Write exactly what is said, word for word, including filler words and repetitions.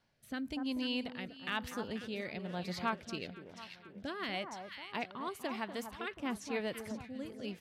something you need, I'm absolutely here and would love to talk to you. But I also have this podcast here that's completely